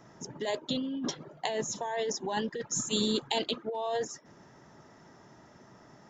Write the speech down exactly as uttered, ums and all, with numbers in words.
blackened as far as one could see, and it was